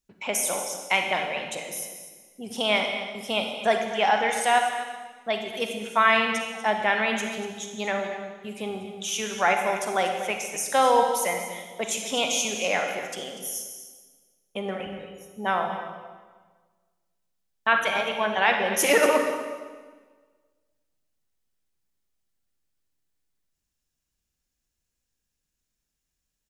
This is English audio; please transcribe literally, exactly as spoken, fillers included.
pistols at gun ranges. You can't, you can't, like the other stuff, like if you find a gun range, you can, you know, you can shoot a rifle to like fix the scopes, and but you can't shoot A R fifteens in the ranges. No. Not to anyone that I've been to.